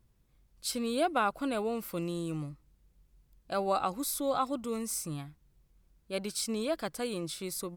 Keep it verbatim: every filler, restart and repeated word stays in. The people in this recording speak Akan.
Kyiniiɛ baako na ɛwɔ mfonin yi mu. Ɛwɔ ahosuo ahodoɔ nsia. Yɛde kyiniiɛ kata yɛn tiri so